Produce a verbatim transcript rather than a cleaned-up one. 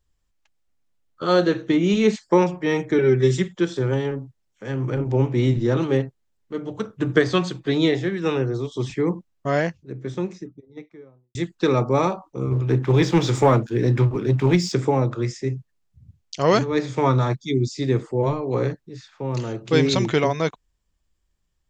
Un des pays, je pense bien que le- l'Égypte serait un, un- un bon pays idéal, mais, mais beaucoup de personnes se plaignaient. J'ai vu dans les réseaux sociaux Ouais. des personnes qui se plaignaient qu'en Égypte, là-bas, euh, les touristes se font agré- les, tou- les touristes se font agresser. Ah ouais? Euh, ouais, ils se font arnaquer aussi des fois, ouais, ils se font Ouais, il me arnaquer semble et que tout. l'arnaque